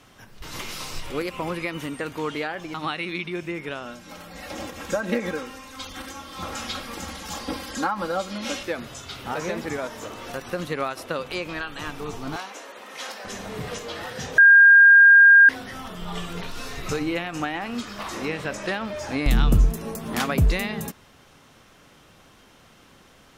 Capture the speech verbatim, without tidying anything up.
वो ये पहुंच गए हम सेंट्रल कोर्ट यार्ड। हमारी वीडियो देख रहा है। क्या देख रहे हो? नाम बताओ अपने। सत्यम सत्यम श्रीवास्तव। सत्यम श्रीवास्तव एक मेरा नया दोस्त बना है। तो ये है मयंक, ये है सत्यम, ये हम यहाँ बैठे हैं।